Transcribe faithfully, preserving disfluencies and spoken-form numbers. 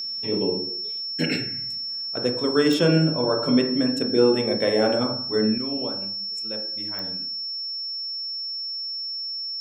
alone. A declaration of our commitment to building a Guyana where no one is left behind.